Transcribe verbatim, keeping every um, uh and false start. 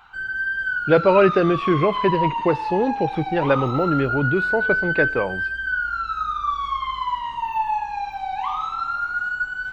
La parole est à Monsieur Jean-Frédéric Poisson pour soutenir l'amendement numéro deux cent soixante-quatorze.